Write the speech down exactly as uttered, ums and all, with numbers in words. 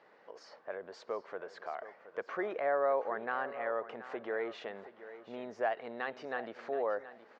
that are bespoke for this car. The pre-aero or non-aero configuration means that in nineteen ninety-four,